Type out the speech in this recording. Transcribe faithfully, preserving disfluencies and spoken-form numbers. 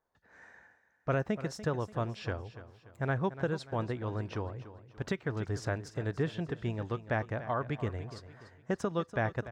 But I think it's still a fun show, and I hope that it's one that you'll enjoy, particularly since, in addition to being a look back at our beginnings, it's a look back at